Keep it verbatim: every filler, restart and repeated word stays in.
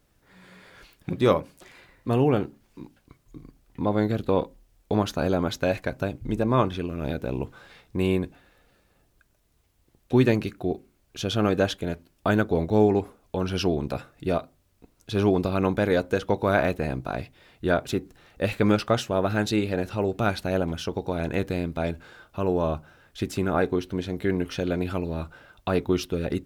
Mut joo. Mä luulen, mä voin kertoa omasta elämästä ehkä, tai mitä mä oon silloin ajatellut, niin kuitenkin kun sä sanoit äsken, että aina kun on koulu, on se suunta, ja se suuntahan on periaatteessa koko ajan eteenpäin. Ja sitten ehkä myös kasvaa vähän siihen, että haluaa päästä elämässä koko ajan eteenpäin, haluaa sitten siinä aikuistumisen kynnyksellä, niin haluaa aikuistua ja